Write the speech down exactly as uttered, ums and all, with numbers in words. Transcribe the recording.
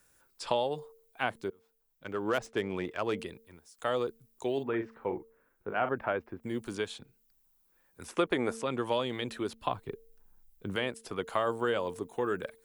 Tall, active, and arrestingly elegant in a scarlet, gold-laced coat that advertised his new position, and slipping the slender volume into his pocket, advanced to the carved rail of the quarterdeck